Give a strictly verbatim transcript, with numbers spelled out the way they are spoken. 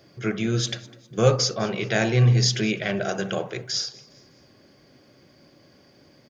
produced works on Italian history and other topics.